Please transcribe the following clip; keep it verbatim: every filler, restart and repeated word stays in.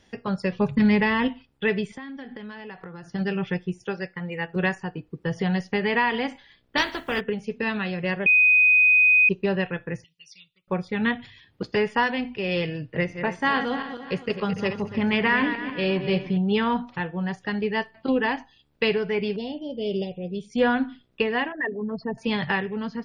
el Consejo General, revisando el tema de la aprobación de los registros de candidaturas a diputaciones federales, tanto por el principio de mayoría relativa como el principio de representación proporcional. Ustedes saben que el trece pasado, este Consejo General eh, definió algunas candidaturas, pero derivado de la revisión quedaron algunos, algunos